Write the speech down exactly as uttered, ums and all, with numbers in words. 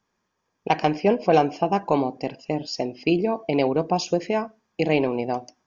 La canción fue lanzada como tercer sencillo en Europa, Suecia y Reino Unido.